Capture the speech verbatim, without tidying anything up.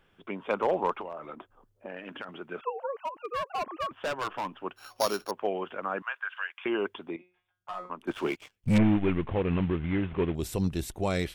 is being sent over to Ireland uh, in terms of this. Several fronts with what is proposed, and I made this very clear to the Parliament this week. You will recall a number of years ago there was some disquiet